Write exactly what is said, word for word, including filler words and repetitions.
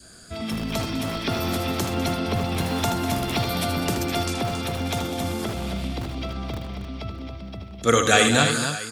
Prodajna